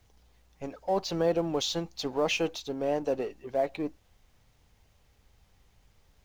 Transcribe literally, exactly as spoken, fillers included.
An ultimatum was sent to Russia to demand that it evacuate